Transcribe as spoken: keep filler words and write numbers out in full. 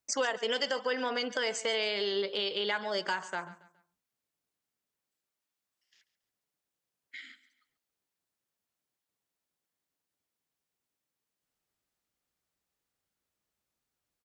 Suerte, no te tocó el momento de ser el, el, el amo de casa.